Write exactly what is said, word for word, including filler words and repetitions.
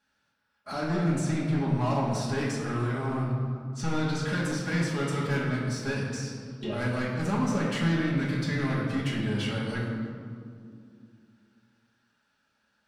I've even seen people model mistakes early on, so it just creates a space where it's okay to make mistakes, yeah. right? Like it's almost like treating the container like a petri dish, right? Like